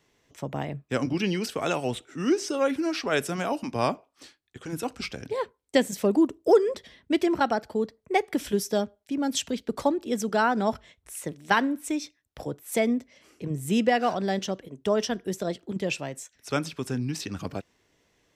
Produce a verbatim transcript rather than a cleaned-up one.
vorbei. Ja, und gute News für alle auch aus Österreich und der Schweiz, haben wir auch ein paar. Ihr könnt jetzt auch bestellen. Ja, das ist voll gut. Und mit dem Rabattcode Nettgeflüster, wie man es spricht, bekommt ihr sogar noch zwanzig Prozent im Seeberger Onlineshop in Deutschland, Österreich und der Schweiz. zwanzig Prozent Nüsschenrabatt.